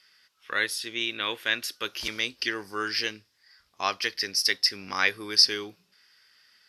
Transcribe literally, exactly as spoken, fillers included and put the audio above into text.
For Ice T V, no offense, but can you make your version object and stick to my who is who?